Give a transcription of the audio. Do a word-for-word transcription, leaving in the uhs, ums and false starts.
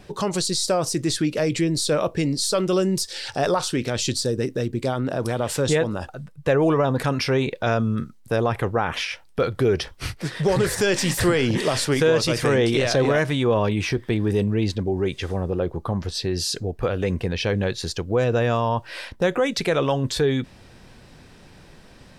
Conferences started this week, Adrian, so up in Sunderland. Uh, last week, I should say, they, they began. Uh, we had our first yeah, one there. They're all around the country. Um, they're like a rash, but good. One of thirty-three last week thirty-three, was, I think. Yeah, so yeah. Wherever you are, you should be within reasonable reach of one of the local conferences. We'll put a link in the show notes as to where they are. They're great to get along to.